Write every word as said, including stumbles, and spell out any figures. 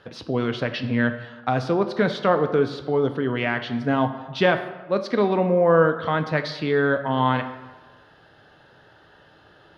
spoiler section here. Uh, so let's going to start with those spoiler-free reactions. Now, Jeff, let's get a little more context here on